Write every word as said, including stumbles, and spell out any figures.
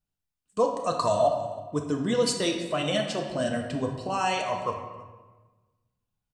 Book a call with the Real Estate Financial Planner to apply our pro-